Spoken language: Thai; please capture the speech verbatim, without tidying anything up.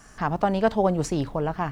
ค่ะเพราะตอนนี้ก็โทรกันอยู่สี่คนแล้วค่ะ